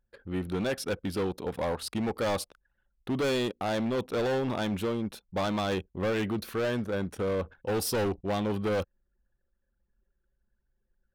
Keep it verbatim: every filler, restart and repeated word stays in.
with the next episode of our Skimocast. Today I'm not alone, I'm joined by my very good friend and uh, also one of the